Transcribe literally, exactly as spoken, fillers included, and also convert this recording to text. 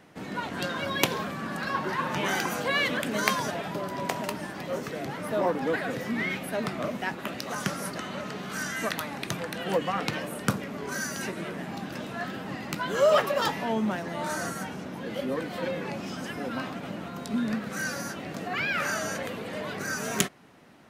Florida Gulf Coast. Mm-hmm. So oh. that coast was just Fort Myers. Fort Myers. Yes. So we do that. Oh my land. She already said it. Fort Myers. Mm-hmm.